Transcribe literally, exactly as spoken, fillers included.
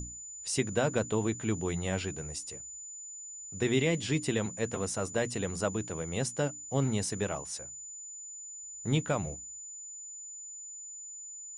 всегда готовый к любой неожиданности. Доверять жителям этого создателям забытого места он не собирался. Никому.